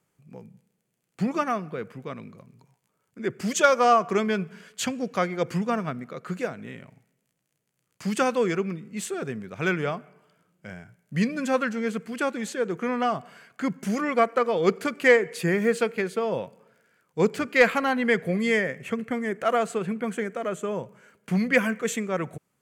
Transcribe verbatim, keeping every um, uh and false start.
뭐 불가능한 거예요. 불가능한 거. 근데 부자가 그러면 천국 가기가 불가능합니까? 그게 아니에요. 부자도 여러분 있어야 됩니다. 할렐루야. 네. 믿는 자들 중에서 부자도 있어야 돼요. 그러나 그 부를 갖다가 어떻게 재해석해서 어떻게 하나님의 공의의 형평에 따라서 형평성에 따라서 분배할 것인가를